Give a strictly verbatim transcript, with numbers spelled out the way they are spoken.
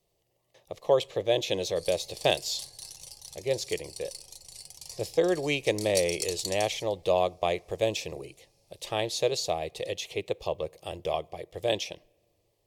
Of course, prevention is our best defense against getting bit. The third week in May is National Dog Bite Prevention Week, a time set aside to educate the public on dog bite prevention.